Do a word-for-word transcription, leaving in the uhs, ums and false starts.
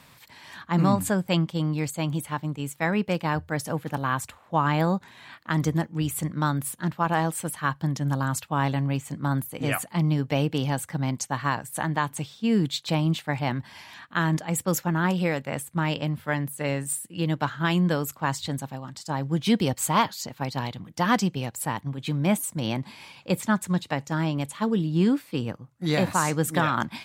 I'm mm. also thinking, you're saying he's having these very big outbursts over the last while and in the recent months. And what else has happened in the last while and recent months is yeah. a new baby has come into the house. And that's a huge change for him. And I suppose when I hear this, my inference is, you know, behind those questions of I want to die, would you be upset if I died? And would Daddy be upset? And would you miss me? And it's not so much about dying, it's how will you feel yes. if I was gone? Yeah.